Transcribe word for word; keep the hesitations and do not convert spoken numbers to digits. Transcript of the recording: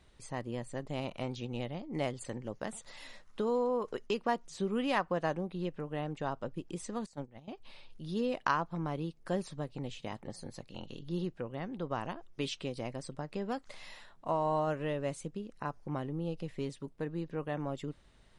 सादिया असद हैं, इंजीनियर हैं, Nelson Lopez. तो एक बात ज़रूरी आपको बता दूं कि ये प्रोग्राम जो आप अभी इस वक्त सुन रहे हैं ये आप हमारी कल सुबह की नशरियात में सुन सकेंगे। यही प्रोग्राम दोबारा पेश किया जाएगा सुबह के वक्त। और वैसे भी आपको मालूम ही है कि फेसबुक पर भी प्रोग्राम मौजूद